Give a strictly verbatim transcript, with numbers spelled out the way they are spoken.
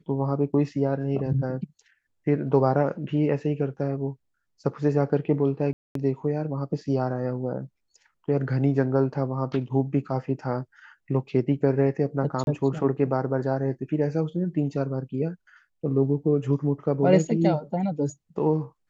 तो वहां पे कोई सीआर नहीं रहता है। फिर दोबारा भी ऐसे ही करता है वो, सबसे जा करके बोलता है कि देखो यार वहां पे सियार आया हुआ है। तो यार घनी जंगल था, वहां पे धूप भी काफी था, लोग खेती कर रहे थे, अपना काम अच्छा छोड़ अच्छा। छोड़ के बार बार जा रहे थे। फिर ऐसा उसने तीन चार बार किया, तो लोगों को झूठ मूठ का और बोला ऐसा क्या कि होता है ना दोस्त, तो